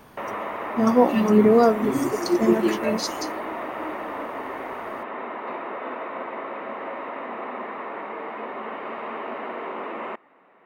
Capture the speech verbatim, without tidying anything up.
Naho umubiri wabyo ufitwe na Kristo.